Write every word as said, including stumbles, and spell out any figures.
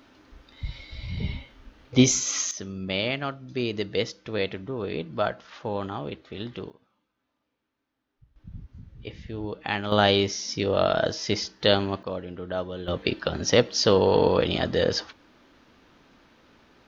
This may not be the best way to do it, but for now it will do. If you analyze your system according to double O P concept, so any other